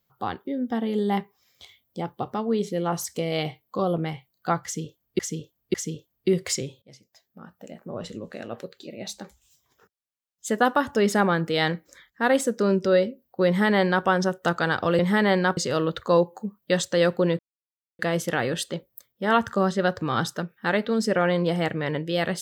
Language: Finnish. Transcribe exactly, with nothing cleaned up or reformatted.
ympärille. Ja Papa Weasley laskee kolme, kaksi, yksi, yksi, yksi. Ja sitten mä ajattelin, että mä voisin lukea loput kirjasta. Se tapahtui saman tien. Harrystä tuntui, kuin hänen napansa takana oli hänen napisi ollut koukku, josta joku nykäisi rajusti. Jalat kohosivat maasta. Harry tunsi Ronin ja Hermionen vieressä